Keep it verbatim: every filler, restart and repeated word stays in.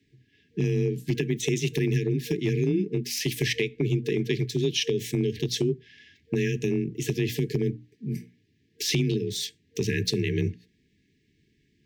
äh, Vitamin C sich drin herum verirren und sich verstecken hinter irgendwelchen Zusatzstoffen noch dazu, naja, dann ist natürlich vollkommen sinnlos, das einzunehmen.